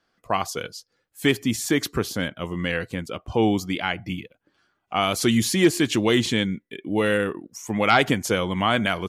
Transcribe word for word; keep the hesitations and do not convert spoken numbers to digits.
process. fifty-six percent of Americans oppose the idea. Uh, so you see a situation where, from what I can tell in my anal-